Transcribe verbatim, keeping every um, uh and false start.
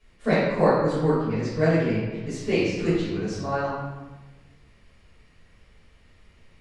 Frank Cork was working at his Greta game, his face twitchy with a smile.